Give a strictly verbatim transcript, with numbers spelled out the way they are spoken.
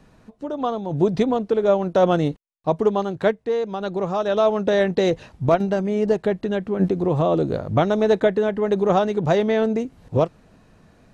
అప్పుడు మనము బుద్ధిమంతులుగా ఉంటామని. అప్పుడు మనం కట్టే మన గృహాలు ఎలా ఉంటాయంటే బండ మీద కట్టినటువంటి గృహాలుగా. బండ మీద కట్టినటువంటి గృహానికి భయమే ఉంది.